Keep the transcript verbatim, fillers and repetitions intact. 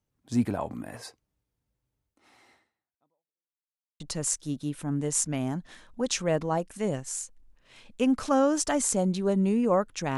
Sie glauben es. Tuskegee from this man, which read like this: Enclosed I send you a New York draft